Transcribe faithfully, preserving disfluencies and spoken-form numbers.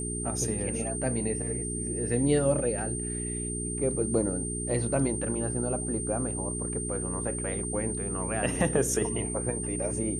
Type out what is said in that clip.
Así pues es. Generan también ese, ese miedo real. Y que pues bueno, eso también termina siendo la película mejor porque pues uno se cree el cuento y no realmente sí. comienza a sentir así.